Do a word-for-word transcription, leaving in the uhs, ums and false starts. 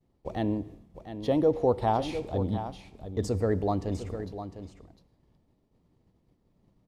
And, and Django Core Cache, Django Core I mean, Cache I mean, it's a very blunt instrument. Very blunt instrument.